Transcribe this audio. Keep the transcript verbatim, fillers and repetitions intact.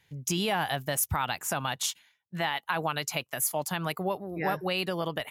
idea of this product so much that I want to take this full time? Like what, yeah. what weighed a little bit